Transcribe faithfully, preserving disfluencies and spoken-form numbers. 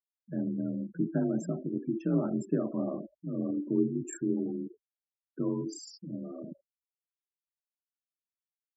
and uh, prepare myself for the future uh, instead of uh, uh, going through those uh,